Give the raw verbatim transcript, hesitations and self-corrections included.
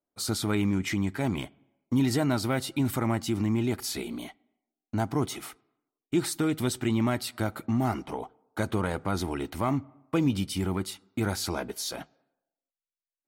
со своими учениками нельзя назвать информативными лекциями. Напротив, их стоит воспринимать как мантру, которая позволит вам помедитировать и расслабиться.